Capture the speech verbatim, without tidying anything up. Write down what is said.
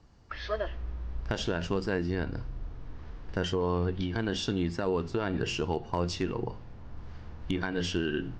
说的。他是来说再见的。他说：“遗憾的是，你在我最爱你的时候抛弃了我。遗憾的是，